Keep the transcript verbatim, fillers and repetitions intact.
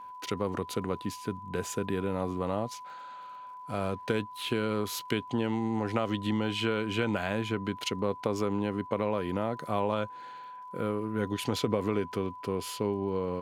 třeba v roce dva tisíce deset, jedenáct, dvanáct. Teď zpětně možná vidíme, že, že ne, že by třeba ta země vypadala jinak, ale jak už jsme se bavili, to, to jsou